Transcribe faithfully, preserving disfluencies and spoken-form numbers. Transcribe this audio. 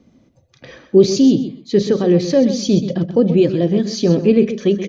Aussi, ce sera le seul site à produire la version électrique